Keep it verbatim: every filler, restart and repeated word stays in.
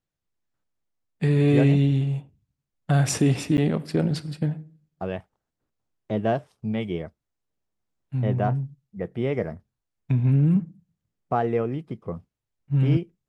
Opciones. Eh, ah, sí, sí, opciones, opciones. A ver, Edad Media, Edad Mm, de Piedra, ujú, Paleolítico ujú. y